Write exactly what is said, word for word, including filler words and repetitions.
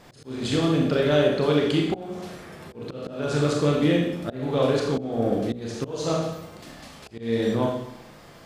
Disposición, entrega de todo el equipo por tratar de hacer las cosas bien. Hay jugadores como Inestrosa que no